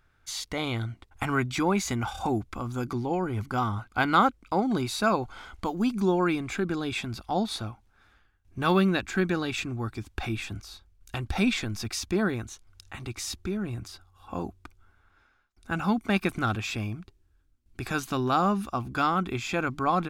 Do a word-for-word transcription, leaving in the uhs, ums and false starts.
stand and rejoice in hope of the glory of God. And not only so, but we glory in tribulations also, knowing that tribulation worketh patience, and patience experience, and experience hope. And hope maketh not ashamed, because the love of God is shed abroad